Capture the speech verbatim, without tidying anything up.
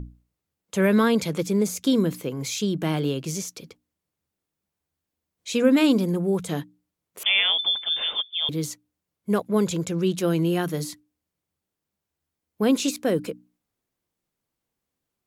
to remind her that in the scheme of things she barely existed. She remained in the water, not wanting to rejoin the others. When she spoke, it